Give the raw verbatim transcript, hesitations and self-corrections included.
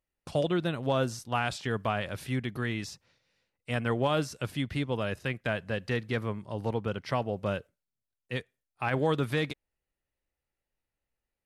colder than it was last year by a few degrees. And there was a few people that I think that, that did give them a little bit of trouble, but it, I wore the Vig